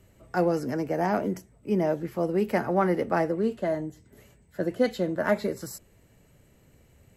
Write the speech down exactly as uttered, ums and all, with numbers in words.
I wasn't going to get out, and you know, before the weekend. I wanted it by the weekend for the kitchen, but actually it's a